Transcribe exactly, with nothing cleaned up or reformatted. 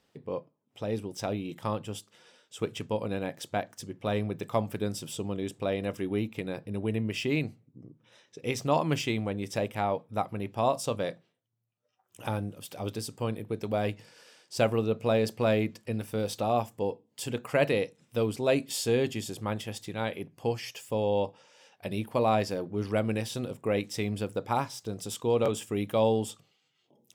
but players will tell you you can't just switch a button and expect to be playing with the confidence of someone who's playing every week in a in a winning machine. It's not a machine when you take out that many parts of it. And I was disappointed with the way several of the players played in the first half, but to the credit, those late surges as Manchester United pushed for an equaliser was reminiscent of great teams of the past, and to score those three goals